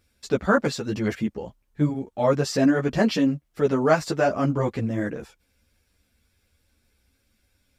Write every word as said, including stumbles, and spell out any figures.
to the purpose of the Jewish people, who are the center of attention for the rest of that unbroken narrative.